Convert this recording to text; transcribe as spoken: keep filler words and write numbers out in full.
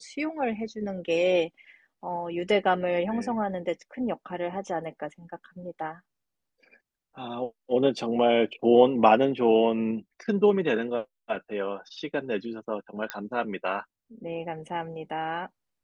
수용을 해주는 게 어, 유대감을 네. 형성하는 데 큰 역할을 하지 않을까 생각합니다. 아, 오늘 정말 좋은, 많은 좋은 큰 도움이 되는 것 같아요. 시간 내주셔서 정말 감사합니다. 네, 감사합니다.